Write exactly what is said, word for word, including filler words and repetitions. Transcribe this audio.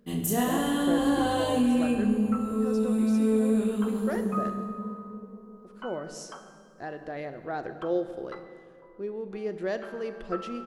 And I because don't you see the way you can be friends then? Of course, added Diana rather dolefully, we will be a dreadfully pudgy